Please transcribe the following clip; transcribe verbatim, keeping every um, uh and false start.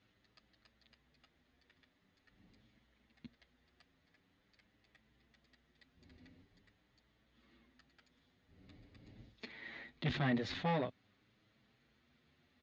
Defined as follows.